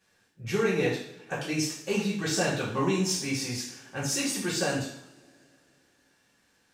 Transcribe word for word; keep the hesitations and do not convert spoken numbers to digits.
During it, at least eighty percent of marine species and sixty percent